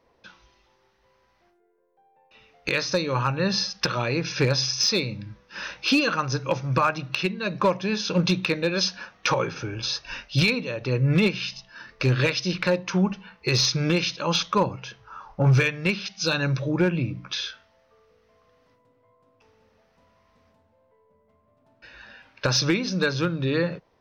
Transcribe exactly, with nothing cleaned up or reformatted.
erster Johannes drei, Vers zehn. Hieran sind offenbar die Kinder Gottes und die Kinder des Teufels. Jeder, der nicht Gerechtigkeit tut, ist nicht aus Gott. Und wer nicht seinen Bruder liebt. Das Wesen der Sünde